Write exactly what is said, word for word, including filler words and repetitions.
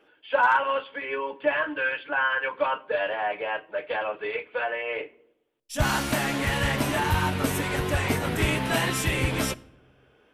Sáros fiúk, csendős lányokat terelgetnek el az ég felé. Sártengerek járt a szigetein a tétlenség is.